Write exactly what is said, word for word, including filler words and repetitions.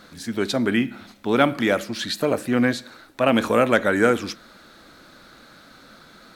El Distrito de Chamberí podrá ampliar sus instalaciones para mejorar la calidad de sus